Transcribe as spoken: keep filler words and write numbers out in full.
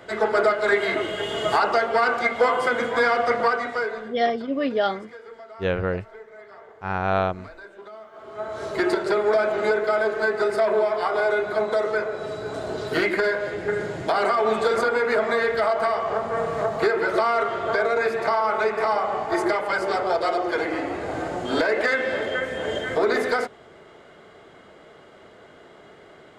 को पैदा करेगी आतंकवाद की कोख से निकले आतंकवादी पर Yeah, you were young. Yeah, very. Um कि चंचलगुड़ा जूनियर कॉलेज में जलसा हुआ आलर एनकाउंटर पे ठीक है बारह उस जलसे में भी हमने ये कहा था कि वकार टेररिस्ट था नहीं था इसका फैसला तो अदालत करेगी लेकिन पुलिस का